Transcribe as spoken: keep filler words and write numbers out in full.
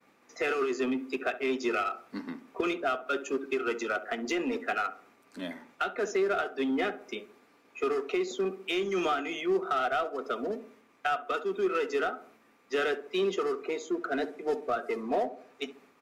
terrorism tika ejira kuni dhaabbachuutu irra jira kan jenne kana akka seera addunyaatti shororkeessuun eenyumaaniyyuu haaraa watamu dhaabbatuutu irra jira jarattiin shororkeessuu kanatti bobbaate immoo